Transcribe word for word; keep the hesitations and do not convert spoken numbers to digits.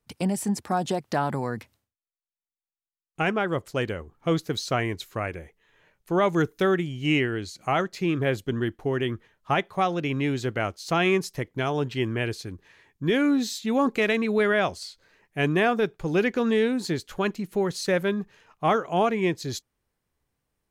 innocence project dot org. I'm Ira Flato, host of Science Friday. For over thirty years, our team has been reporting high-quality news about science, technology, and medicine. News you won't get anywhere else. And now that political news is twenty-four seven, our audience is